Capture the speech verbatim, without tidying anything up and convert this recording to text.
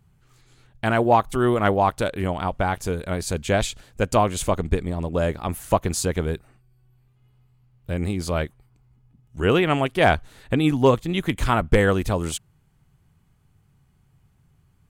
And I walked through and I walked you know out back to, and I said, Jesh, that dog just fucking bit me on the leg. I'm fucking sick of it. And he's like, really? And I'm like, yeah. And he looked, and you could kind of barely tell there's